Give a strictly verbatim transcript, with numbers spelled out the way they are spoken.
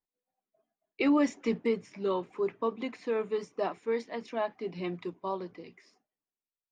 It was Tippit's love for public service that first attracted him to politics.